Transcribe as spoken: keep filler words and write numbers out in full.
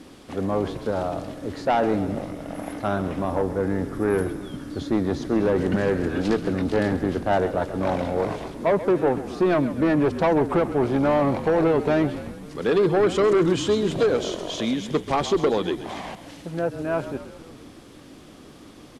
The most uh, exciting time of my whole veterinary career is to see just three-legged marriages nipping and tearing through the paddock like a normal horse. Most people see them being just total cripples, you know, and poor little things. But any horse owner who sees this sees the possibility. If nothing else, just